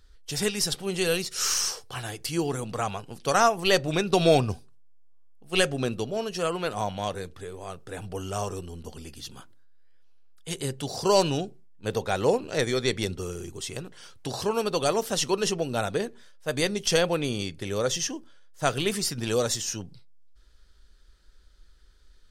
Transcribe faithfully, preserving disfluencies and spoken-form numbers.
Και θέλεις, ας πούμε, και λες, Παναγί, τι ωραίο πράγμα. Τώρα βλέπουμε το μόνο. Βλέπουμε το μόνο και λέμε, α, μα ρε, πρέπει να πολλά ωραίο το γλυκίσμα. Ε, ε, του χρόνου, με το καλό, ε, διότι έπιεν το είκοσι ένα, του χρόνου με το καλό θα σηκώνεσαι από τον καναπέ, θα πιένει τσέπονη η τηλεόραση σου, θα γλύφεις την τηλεόραση σου